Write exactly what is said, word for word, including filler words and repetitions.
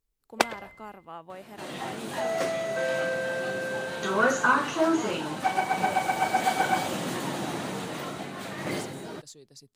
kun määrä karvaa voi herättää niin Doors are closing. Syitä sit